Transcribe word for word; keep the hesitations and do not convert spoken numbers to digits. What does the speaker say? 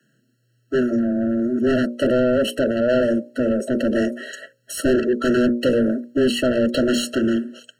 あの、狙ってる人が多いということで、そうなのかなっていう印象を受けましたね。